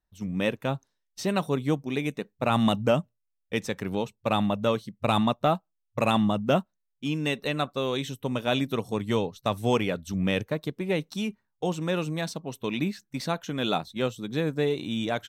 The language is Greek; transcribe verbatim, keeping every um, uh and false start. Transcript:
Τζουμέρκα, σε ένα χωριό που λέγεται Πράμαντα, έτσι ακριβώς, Πράμαντα, όχι πράματα, Πράμαντα. Είναι ένα από το, ίσως το μεγαλύτερο χωριό στα βόρεια Τζουμέρκα και πήγα εκεί ως μέρος μιας αποστολής της Action Ελλάς. Για όσους δεν ξέρετε, η Action